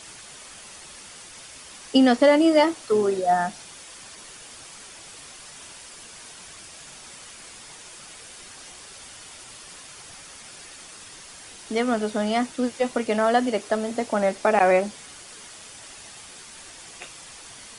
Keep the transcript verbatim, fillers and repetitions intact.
Y no serán ideas tuyas. De pronto son ideas tuyas porque no hablas directamente con él para ver.